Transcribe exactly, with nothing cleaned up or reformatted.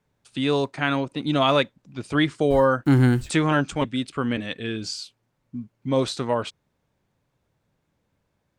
feel kind of, you know, I like the three four, mm-hmm. two hundred twenty beats per minute is most of our